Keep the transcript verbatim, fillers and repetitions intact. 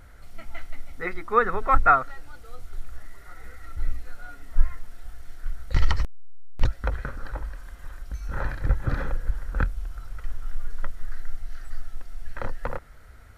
Deixa de coisa, eu vou cortar.